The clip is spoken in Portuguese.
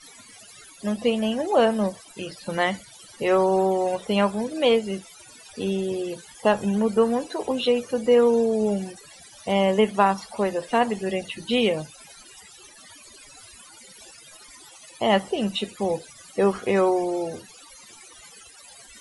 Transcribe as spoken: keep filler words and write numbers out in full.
não tem nenhum ano isso, né? Eu tenho alguns meses e tá, mudou muito o jeito de eu é, levar as coisas, sabe? Durante o dia. É assim, tipo, eu, eu